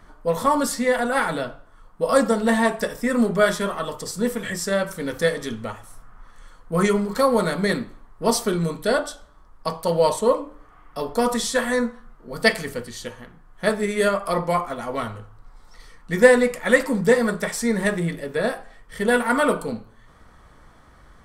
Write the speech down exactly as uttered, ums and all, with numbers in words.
والخامس هي الأعلى، وأيضا لها تأثير مباشر على تصنيف الحساب في نتائج البحث، وهي مكونة من وصف المنتج، التواصل، أوقات الشحن، وتكلفة الشحن. هذه هي أربع العوامل. لذلك عليكم دائما تحسين هذه الأداء خلال عملكم.